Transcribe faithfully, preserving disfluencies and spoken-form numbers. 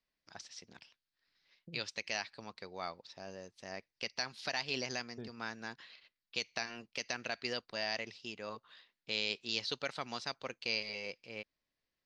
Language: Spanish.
asesinarla. Y vos te quedas como que wow, o sea, de- o sea, qué tan frágil es la mente Sí. humana, qué tan, qué tan rápido puede dar el giro. Eh, y es súper famosa porque